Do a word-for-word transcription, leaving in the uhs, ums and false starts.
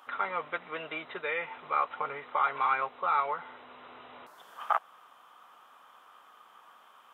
Kind of a bit windy today, about twenty-five miles per hour.